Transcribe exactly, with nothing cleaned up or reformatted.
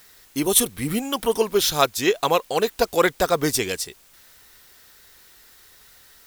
এবছর বিভিন্ন প্রকল্পের সাহায্যে আমার অনেকটা করের টাকা বেঁচে গেছে।